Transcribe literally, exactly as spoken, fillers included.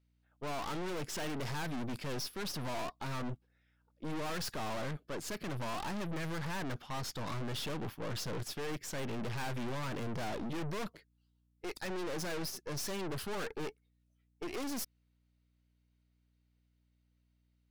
Well, I'm really excited to have you because, first of all, um, you are a scholar, but second of all, I have never had an apostle on the show before, so it's very exciting to have you on. And uh, your book, it, I mean, as I was uh, saying before, it it is a